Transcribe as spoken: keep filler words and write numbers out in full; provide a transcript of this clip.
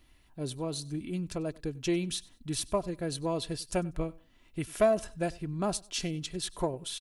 as was the intellect of James, despotic as was his temper, he felt that he must change his course.